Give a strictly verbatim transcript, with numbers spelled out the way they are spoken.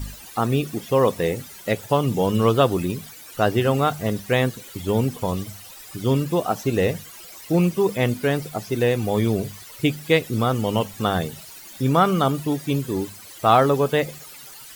আমি ওচৰতে এখন বনৰজা বুলি কাজিৰঙা এণ্ট্ৰেঞ্চ জ'নখন যোনটো আছিলে কোনটো এণ্ট্ৰেঞ্চ আছিলে ময়ো ঠিককৈ ইমান মনত নাই ইমান নামটো কিন্তু তাৰ লগতে